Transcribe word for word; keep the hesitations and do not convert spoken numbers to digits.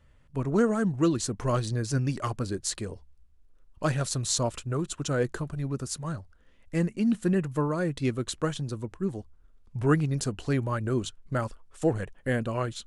But where I'm really surprised is in the opposite skill. I have some soft notes which I accompany with a smile, an infinite variety of expressions of approval, bringing into play my nose, mouth, forehead, and eyes.